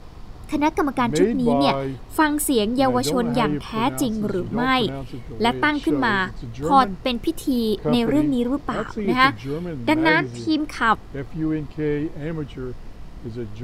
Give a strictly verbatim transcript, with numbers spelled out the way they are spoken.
คณะกรรมการชุดนี้เนี่ยฟังเสียงเยาวชนอย่างแท้จริงหรือไม่และตั้งขึ้นมาพอเป็นพิธีในเรื่องนี้หรือเปล่านะคะดังนั้นทีมข่าว